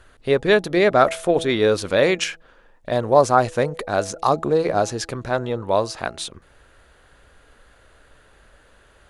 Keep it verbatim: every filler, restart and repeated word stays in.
He appeared to be about forty years of age, and was, I think, as ugly as his companion was handsome.